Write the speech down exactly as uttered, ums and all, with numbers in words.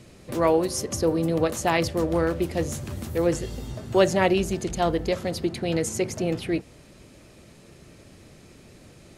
rows, so we knew what size we were, because there was was not easy to tell the difference between a sixty and three.